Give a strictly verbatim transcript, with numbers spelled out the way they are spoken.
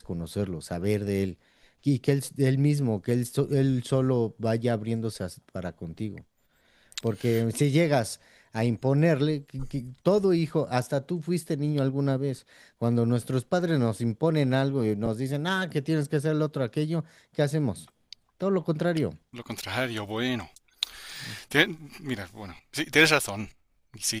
conocerlo, saber de él, y que él, él mismo, que él, so- él solo vaya abriéndose as- para contigo. Porque si llegas a imponerle, que- que todo hijo, hasta tú fuiste niño alguna vez, cuando nuestros padres nos imponen algo y nos dicen, ah, que tienes que hacer el otro, aquello, ¿qué hacemos? Todo lo contrario. Lo contrario, bueno. Tien- mira, bueno, sí, tienes razón. Y sí,